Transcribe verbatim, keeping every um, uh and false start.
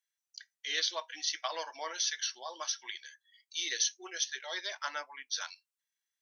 És la principal hormona sexual masculina i és un esteroide anabolitzant.